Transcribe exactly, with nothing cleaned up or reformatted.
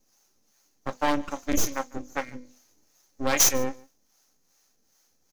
Upon completion of the film, Weisser